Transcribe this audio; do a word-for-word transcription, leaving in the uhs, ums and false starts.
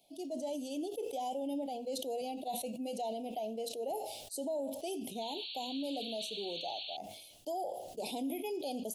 की बजाय ये नहीं कि तैयार होने में टाइम वेस्ट हो रहा है या ट्रैफिक में जाने में टाइम वेस्ट हो रहा है, सुबह उठते ही ध्यान काम में लगना शुरू हो जाता है। तो हंड्रेड एंड टेन